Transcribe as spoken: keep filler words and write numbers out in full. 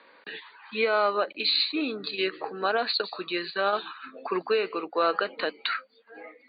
yaba ishingiye ku maraso kugeza ku rwego rwa gatatu